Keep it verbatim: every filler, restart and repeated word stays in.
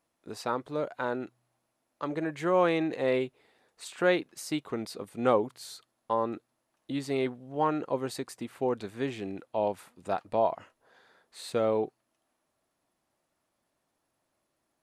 the sampler, and I'm going to draw in a straight sequence of notes on using a one over sixty-four division of that bar. So